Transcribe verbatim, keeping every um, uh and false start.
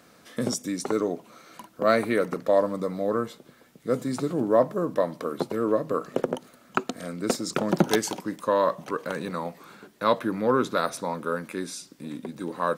is these little, right here at the bottom of the motors, you got these little rubber bumpers. They're rubber. And this is going to basically call, uh, you know, help your motors last longer in case you, you do hard